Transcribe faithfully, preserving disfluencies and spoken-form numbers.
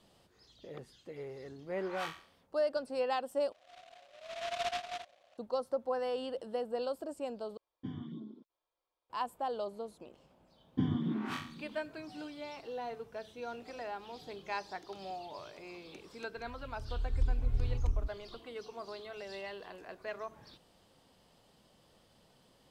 este, el belga. Puede considerarse, tu costo puede ir desde los trescientos hasta los dos mil. ¿Qué tanto influye la educación que le damos en casa? Como eh, si lo tenemos de mascota, ¿qué tanto influye el comportamiento que yo como dueño le dé al, al, al perro?